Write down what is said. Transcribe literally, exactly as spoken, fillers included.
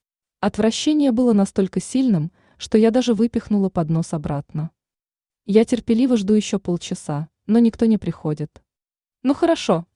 Отвращение было настолько сильным, что я даже выпихнула поднос обратно. Я терпеливо жду еще полчаса, но никто не приходит. Ну хорошо,